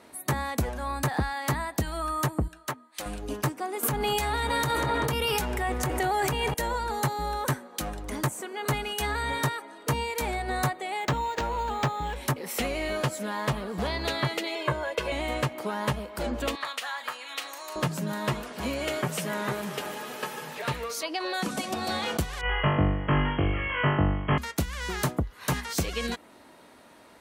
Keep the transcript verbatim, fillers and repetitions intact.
सा जदों दा आया तू एक गल सुनिया ना मेरी अक्खां च तू ही तू गल सुन मेरी यारा मेरे नां ते दूर दूर It feels right when I'm in you I can't quite control my body it moves like it's on shaking my thing like shaking